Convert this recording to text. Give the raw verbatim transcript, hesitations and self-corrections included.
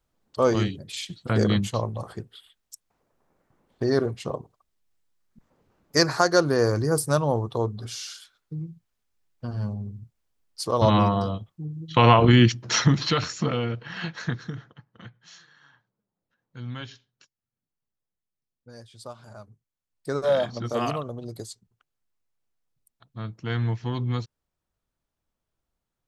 طيب طيب، ماشي، خير اسألني إن انت. شاء الله، خير. خير إن شاء الله. إيه الحاجة اللي ليها أسنان وما بتعضش؟ مم. سؤال عبيط ده. اه، سؤال عبيط. شخص. المشط. ماشي صح يا عم. كده احنا ماشي متعادلين صح. ولا مين اللي كسب؟ هتلاقي المفروض مثلا.